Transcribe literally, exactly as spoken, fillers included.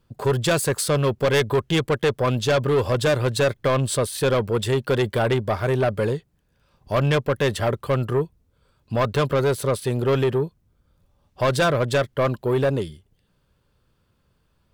Khurja section ଉପରେ ଗୋଟିଏ ପଟେ ପଞ୍ଜାବରୁ ହଜାର ହଜାର ଟନ୍ ଶସ୍ୟର ବୋଝେଇ କରି ଗାଡ଼ି ବାହାରିଲା ବେଳେ ଅନ୍ୟପଟେ ଝାଡ଼ଖଣ୍ଡରୁ, ମଧ୍ୟପ୍ରଦେଶର ସିଙ୍ଗ୍ରୋଲିରୁ ହଜାର ହଜାର ଟନ୍ କୋଇଲା ନେଇ